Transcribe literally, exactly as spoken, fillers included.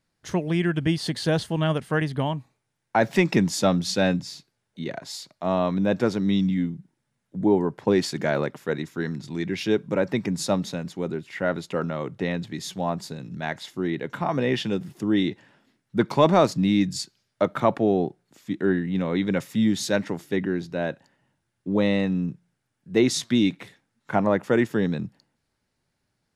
leader to be successful now that Freddie's gone? I think in some sense, yes. Um, and that doesn't mean you will replace a guy like Freddie Freeman's leadership, but I think in some sense, whether it's Travis d'Arnaud, Dansby Swanson, Max Fried, a combination of the three, the clubhouse needs a couple or, you know, even a few central figures that when they speak, kind of like Freddie Freeman,